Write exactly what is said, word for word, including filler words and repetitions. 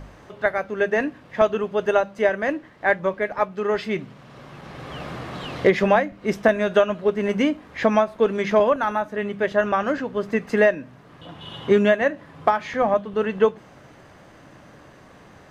টাকা তুলে দেন সদর উপজেলার চেয়ারম্যান অ্যাডভোকেট আব্দুর রশিদ। এই সময় স্থানীয় জনপ্রতিনিধি, সমাজকর্মী সহ নানা শ্রেণী পেশার মানুষ উপস্থিত ছিলেন। ইউনিয়নের পাঁচশো হতদরিদ্র